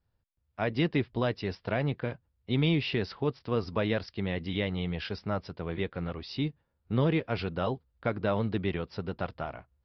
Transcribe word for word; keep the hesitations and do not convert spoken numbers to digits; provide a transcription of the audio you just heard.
Одетый в платье странника, имеющее сходство с боярскими одеяниями шестнадцатого века на Руси, Нори ожидал, когда он доберется до Тартара.